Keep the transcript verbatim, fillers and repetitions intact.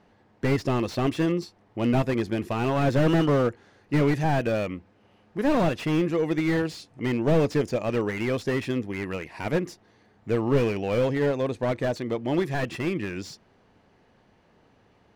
based on assumptions when nothing has been finalized. I remember, you know, we've had um, we've had a lot of change over the years. I mean, relative to other radio stations, we really haven't. They're really loyal here at Lotus Broadcasting. But when we've had changes,